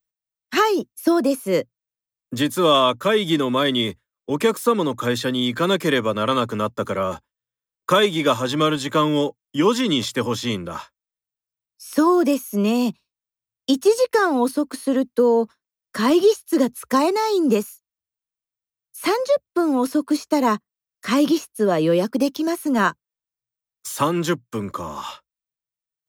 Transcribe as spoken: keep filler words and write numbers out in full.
はい、そうです。実は会議の前にお客様の会社に行かなければならなくなったから、会議が始まる時間をよじにしてほしいんだ。そうですね。いちじかん遅くすると会議室が使えないんです。さんじゅっぷん遅くしたら会議室は予約できますが。さんじゅっぷんか。